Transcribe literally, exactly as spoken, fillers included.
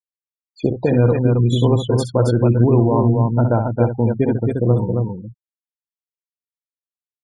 Si ottennero quindi solo tre squadre di due uomini adatte a compiere questo lavoro.